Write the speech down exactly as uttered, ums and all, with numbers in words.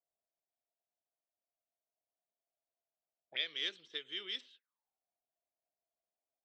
É mesmo? Você viu isso?